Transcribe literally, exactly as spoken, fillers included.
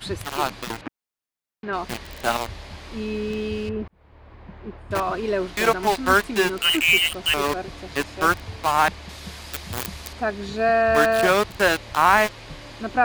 wszystkim. No. I... I to, ile już gadam? osiemnaście minut, króciutko, super, cieszę się. Także... Naprawdę